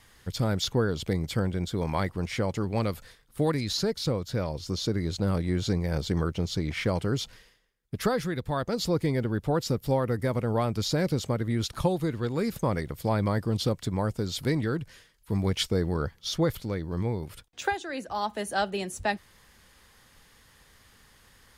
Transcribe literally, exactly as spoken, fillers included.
Times Square is being turned into a migrant shelter, one of forty-six hotels the city is now using as emergency shelters. The Treasury Department's looking into reports that Florida Governor Ron DeSantis might have used COVID relief money to fly migrants up to Martha's Vineyard, from which they were swiftly removed. Treasury's Office of the Inspector